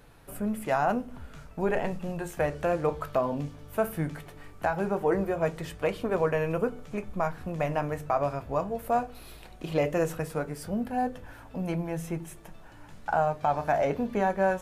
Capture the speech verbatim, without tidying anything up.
fünf Jahren wurde ein bundesweiter Lockdown verfügt. Darüber wollen wir heute sprechen. Wir wollen einen Rückblick machen. Mein Name ist Barbara Rohrhofer. Ich leite das Ressort Gesundheit und neben mir sitzt äh, Barbara Eidenberger.